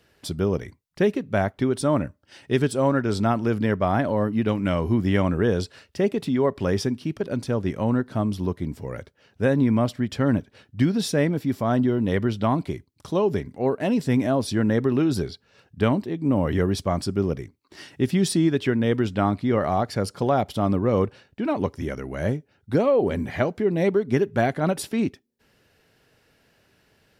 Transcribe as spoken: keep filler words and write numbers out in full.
responsibility. Take it back to its owner. If its owner does not live nearby or you don't know who the owner is, take it to your place and keep it until the owner comes looking for it. Then you must return it. Do the same if you find your neighbor's donkey, clothing, or anything else your neighbor loses. Don't ignore your responsibility. If you see that your neighbor's donkey or ox has collapsed on the road, do not look the other way. Go and help your neighbor get it back on its feet.